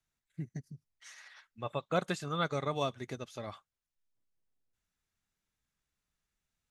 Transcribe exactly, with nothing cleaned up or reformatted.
ما فكرتش ان انا اجربه قبل كده بصراحة.